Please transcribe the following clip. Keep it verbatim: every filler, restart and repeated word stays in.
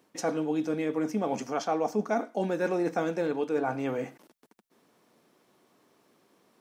echarle un poquito de nieve por encima como si fuera sal o azúcar, o meterlo directamente en el bote de la nieve.